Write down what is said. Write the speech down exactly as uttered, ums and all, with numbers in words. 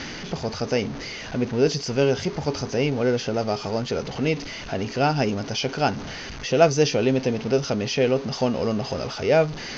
פחות חטאים. המתמודד שצובר הכי פחות חטאים עולה לשלב האחרון של התוכנית, הנקרא האם אתה שקרן. בשלב זה שואלים את המתמודד חמש שאלות נכון או לא נכון על חייו.